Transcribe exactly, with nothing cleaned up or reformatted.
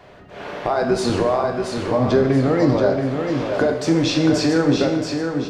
Hi, this is Rod. This is Longevity Learning Lab. Got two machines here. Machines here.